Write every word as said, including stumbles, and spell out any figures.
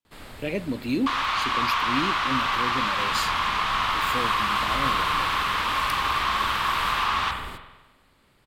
Per aquest motiu s'hi construí una creu de marès, que fou pintada de vermell.